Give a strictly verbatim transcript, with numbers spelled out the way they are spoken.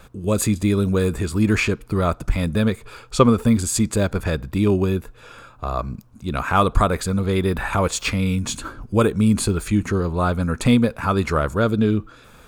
what he's dealing with, his leadership throughout the pandemic, some of the things that C T A P have had to deal with, um, you know, how the product's innovated, how it's changed, what it means to the future of live entertainment, how they drive revenue.